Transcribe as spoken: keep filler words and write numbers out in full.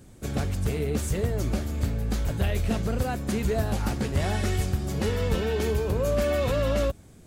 Как тесен, дай-ка, брат, тебя обнять.